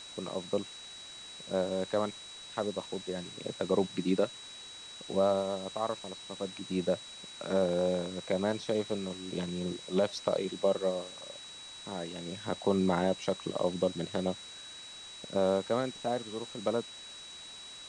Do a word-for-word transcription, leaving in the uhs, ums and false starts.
يكون افضل. آه كمان حابب اخد يعني تجارب جديدة واتعرف على ثقافات جديدة. آه كمان شايف انه ال- يعني اللايف ستايل بره يعني هكون معاه بشكل افضل من هنا. آه كمان انت عارف ظروف البلد